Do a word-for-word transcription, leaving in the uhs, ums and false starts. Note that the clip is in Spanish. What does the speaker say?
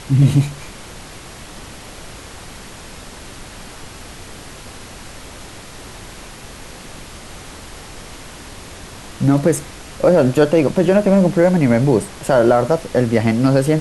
No, pues, o sea, yo te digo, pues yo no tengo ningún problema ni en bus. O sea, la verdad, el viaje no se siente